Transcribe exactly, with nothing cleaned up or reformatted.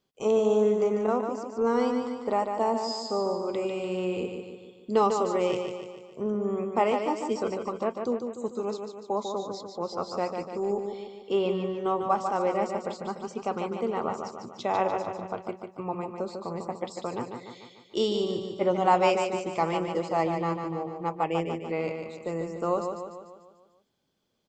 El de Love is Blind trata sobre, no, sobre mm, parejas y sobre encontrar tu futuro esposo o esposa, o sea que tú eh, no vas a ver a esa persona físicamente, la vas a escuchar, vas a compartir momentos con esa persona, y, pero no la ves físicamente, o sea, hay una, como una pared entre ustedes dos.